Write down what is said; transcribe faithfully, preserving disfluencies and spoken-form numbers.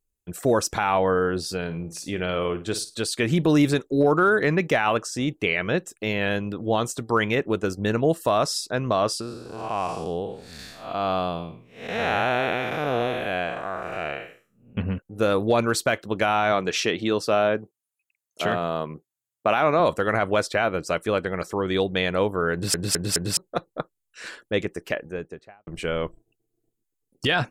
and force powers, and you know, just just he believes in order in the galaxy, damn it, and wants to bring it with as minimal fuss and muss as possible. Um, yeah. Mm-hmm. The one respectable guy on the shit heel side. Sure. Um, but I don't know if they're gonna have Wes Chatham. I feel like they're gonna throw the old man over and just just just, just make it the the, the Chatham show. Yeah,